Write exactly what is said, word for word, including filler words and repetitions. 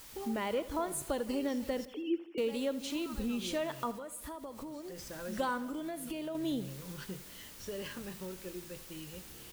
Marathon स्पर्धेनंतरची स्टेडियमची भीषण अवस्था बघून गांगरूनच गेलो मी.